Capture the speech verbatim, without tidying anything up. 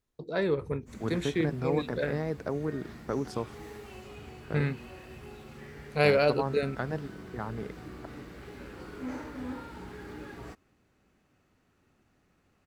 ايوه كنت بتمشي والفكرة ان بين هو كان الباب. قاعد اول في اول صف، فاهم؟ امم. ايوه قاعد فطبعا قدام. انا ال- يعني